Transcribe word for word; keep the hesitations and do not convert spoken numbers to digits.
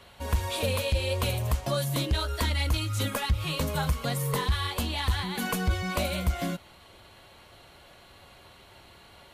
Hey, cause you know that I need you right here by my side.